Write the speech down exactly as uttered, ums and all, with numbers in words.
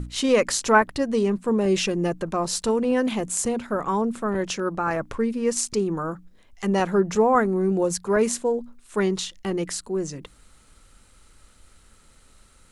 She extracted the information that the Bostonian had sent her own furniture by a previous steamer and that her drawing room was graceful, French, and exquisite.